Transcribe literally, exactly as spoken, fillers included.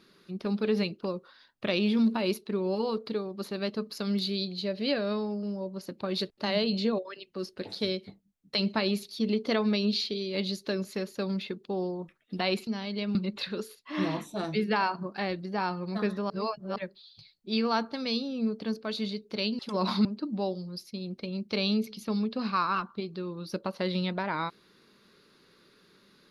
Então, por exemplo, para ir de um país para o outro, você vai ter a opção de ir de avião, ou você pode até ir de ônibus, porque tem país que literalmente a distância são tipo dez quilômetros. Nossa. Bizarro, é bizarro, uma coisa do lado da outra. E lá também o transporte de trem é muito bom, assim, tem trens que são muito rápidos, a passagem é barata.